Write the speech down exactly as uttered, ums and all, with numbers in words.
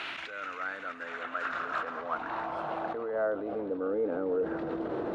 On a ride on the uh, Mighty Bluefin one. Here we are leaving the marina. We're